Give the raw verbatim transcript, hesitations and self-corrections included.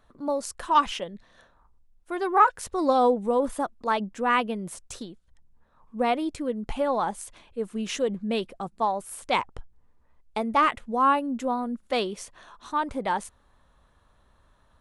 most caution, for the rocks below rose up like dragons' teeth, ready to impale us if we should make a false step, and that wine-drawn face haunted us